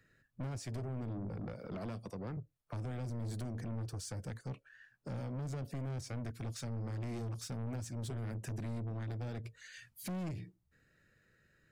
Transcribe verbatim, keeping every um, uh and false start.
ناس يدرون العلاقة طبعا، فهذول لازم يزيدون كل ما توسعت أكثر. آه ما زال في ناس عندك في الأقسام المالية والأقسام الناس المسؤولين عن التدريب وما إلى ذلك. فيه